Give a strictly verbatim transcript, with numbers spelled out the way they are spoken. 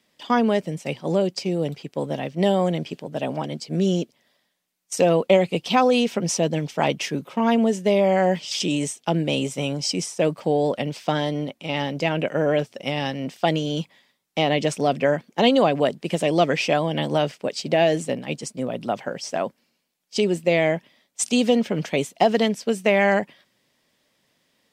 time with and say hello to, and people that I've known and people that I wanted to meet. So Erica Kelly from Southern Fried True Crime was there. She's amazing. She's so cool and fun and down to earth and funny. And I just loved her. And I knew I would because I love her show and I love what she does. And I just knew I'd love her. So she was there. Stephen from Trace Evidence was there.